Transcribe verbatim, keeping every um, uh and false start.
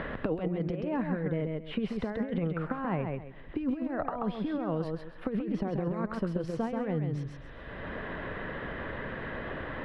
But when Medea heard it, she started and cried, "Beware, all heroes, for these are the rocks of the Sirens."